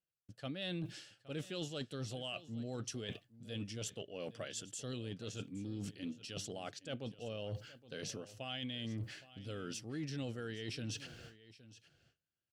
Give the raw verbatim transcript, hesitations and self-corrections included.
come in, but it feels like there's a lot more to it than just the oil price. It certainly doesn't move in just lockstep with oil. There's refining, there's regional variations.